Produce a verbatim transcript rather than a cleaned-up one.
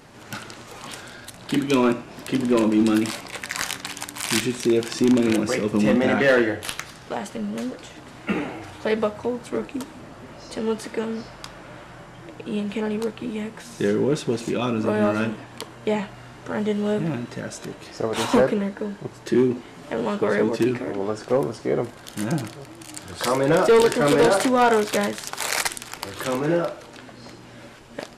Keep it going. Keep it going, B Money. You should see if C Money wants to open one. ten minute barrier. Last name language. Played by Colts rookie. Tim Lincecum. Ian Kennedy rookie X. There was supposed to be autos in there, right? Yeah. Brandon Webb. Fantastic. So what they said? It's two. And Longoria rookie card. Well, let's go. Let's get them. Yeah. They're coming up. Still looking for those two autos, guys. They're coming up.